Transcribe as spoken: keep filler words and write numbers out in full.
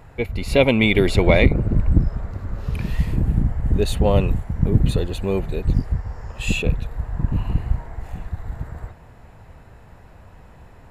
fifty-seven meters away. This one, oops, I just moved it. Shit.